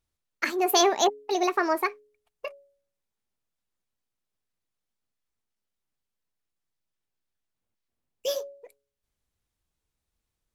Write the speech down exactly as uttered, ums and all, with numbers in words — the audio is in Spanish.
Ay, no sé, es una película famosa.